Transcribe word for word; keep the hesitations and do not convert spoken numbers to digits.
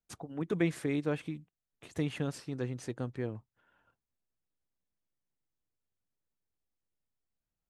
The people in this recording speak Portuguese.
Ficou muito bem feito. Acho que, que tem chance sim da gente ser campeão.